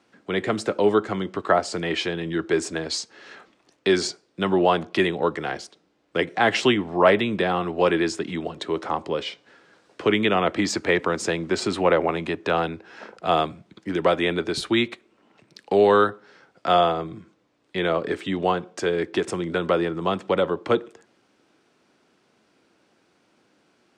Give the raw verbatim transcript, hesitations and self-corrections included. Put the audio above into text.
when it comes to overcoming procrastination in your business is, number one, getting organized. Like actually writing down what it is that you want to accomplish, putting it on a piece of paper and saying, this is what I want to get done, um, either by the end of this week or, um, you know, if you want to get something done by the end of the month, whatever, put